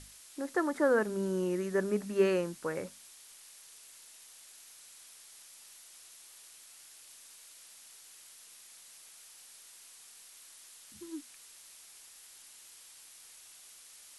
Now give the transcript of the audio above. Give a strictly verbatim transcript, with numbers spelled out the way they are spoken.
Me gusta mucho dormir y dormir bien, pues.